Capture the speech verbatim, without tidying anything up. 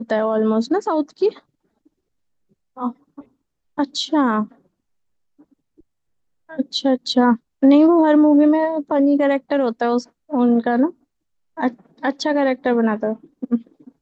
होता है ऑलमोस्ट ना साउथ की। हाँ, अच्छा अच्छा अच्छा। नहीं, वो हर मूवी में फनी कैरेक्टर होता है उस उनका ना। अ- अच्छा कैरेक्टर बनाता है।